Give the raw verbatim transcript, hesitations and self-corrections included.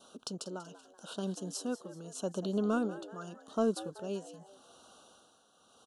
leapt into life. The flames encircled me so that in a moment my clothes were blazing.